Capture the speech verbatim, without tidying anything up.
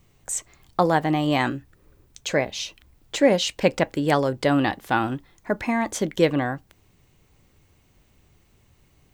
eleven a.m. Trish. Trish picked up the yellow donut phone her parents had given her